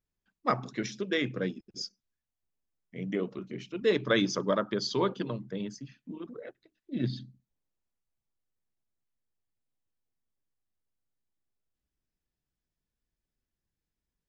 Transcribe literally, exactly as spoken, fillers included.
Mas porque eu estudei para isso. Entendeu? Porque eu estudei para isso. Agora, a pessoa que não tem esse estudo é difícil.